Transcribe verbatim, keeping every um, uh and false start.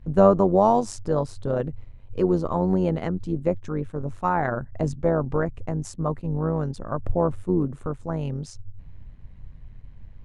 Though the walls still stood, it was only an empty victory for the fire, as bare brick and smoking ruins are poor food for flames.